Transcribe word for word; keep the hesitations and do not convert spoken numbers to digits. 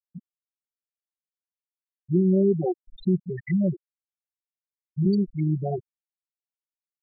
Being able to keep your head, being able